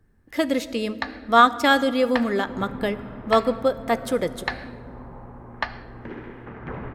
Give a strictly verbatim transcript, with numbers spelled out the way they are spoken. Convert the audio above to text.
ദീർഘദൃഷ്ടിയും വാക്ചാതുര്യവുമുള്ള മക്കൾ വകുപ്പ് തച്ചുടച്ചു.